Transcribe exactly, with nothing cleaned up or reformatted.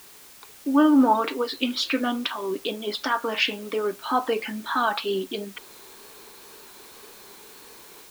Wilmot was instrumental in establishing the Republican Party in